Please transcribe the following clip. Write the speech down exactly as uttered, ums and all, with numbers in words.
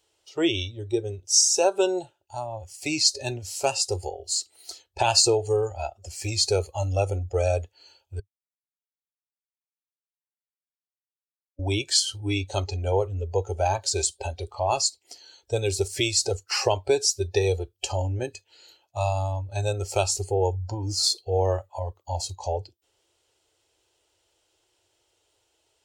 Three, you're given seven uh, feast and festivals. Passover, uh, the Feast of Unleavened Bread. The weeks, we come to know it in the book of Acts as Pentecost. Then there's the Feast of Trumpets, the Day of Atonement. Um, and then the Festival of Booths, or, or also called